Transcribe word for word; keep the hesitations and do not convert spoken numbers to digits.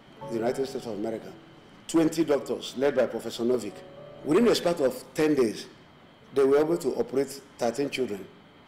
the United States of America. twenty doctors led by Professor Novick. Within a span of ten days, they were able to operate thirteen children